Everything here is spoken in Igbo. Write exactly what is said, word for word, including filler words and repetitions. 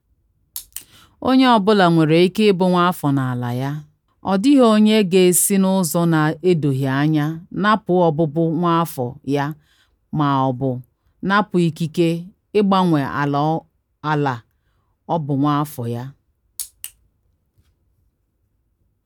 Onye ọbụla nwere ike ịbụ nwaafọ n'ala ya. Ọ dịghị onye ga-esi n'ụzọ na-edoghị anya napụ ọbụbụ nwaafọ ya ma ọ bụ napụ ikike ịgbanwe ala ọ bụ nwaafọ ya.